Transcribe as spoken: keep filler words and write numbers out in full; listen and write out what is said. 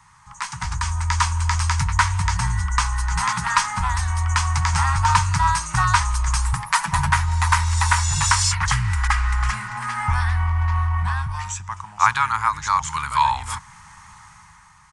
I don't know how the gods will evolve.